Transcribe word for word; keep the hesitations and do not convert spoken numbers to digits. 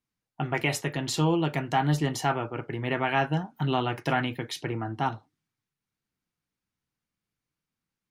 Amb aquesta cançó la cantant es llançava per primera vegada en l'electrònica experimental.